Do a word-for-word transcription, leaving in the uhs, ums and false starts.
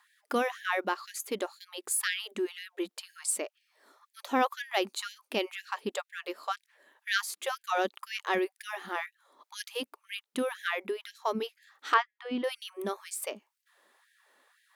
কৰ হাৰ বাষষ্ঠি দশমিক চাৰি দুইলৈ বৃদ্ধি হৈছে। ওঠৰখন ৰাজ্য কেন্দ্ৰীয় শাসিত প্ৰদেশত ৰাষ্ট্ৰীয় গড়তকৈ আৰোগ্যৰ হাৰ অধিক, মৃত্যুৰ হাৰ দুই দশমিক সাত দুইলৈ নিম্ন হৈছে।